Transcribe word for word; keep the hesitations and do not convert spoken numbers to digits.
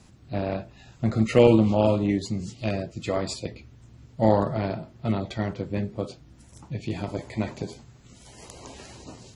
uh, and control them all using uh, the joystick, or uh, an alternative input if you have it connected.